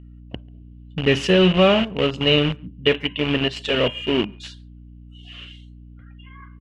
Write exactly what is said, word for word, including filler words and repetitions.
De Silva was named Deputy Minister of Foods.